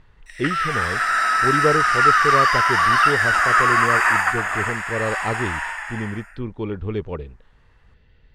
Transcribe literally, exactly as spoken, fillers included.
এই সময় পরিবারের সদস্যরা তাকে দ্রুত হাসপাতালে নেওয়ার উদ্যোগ গ্রহণ করার আগেই তিনি মৃত্যুর কোলে ঢলে পড়েন।